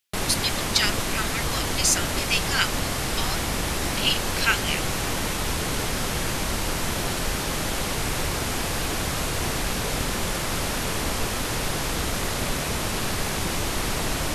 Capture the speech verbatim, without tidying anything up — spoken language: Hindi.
उसने उन चारों ब्राह्मण को अपने सामने देखा और उन्हें खा गया।